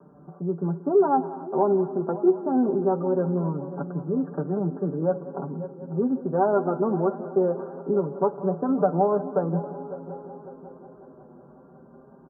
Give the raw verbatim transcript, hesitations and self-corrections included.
Сидит мужчина, он мне симпатичен, и я говорю, ну, так иди, скажи ему привет, там, вижу тебя в одном офисе, ну, просто начнем здороваться.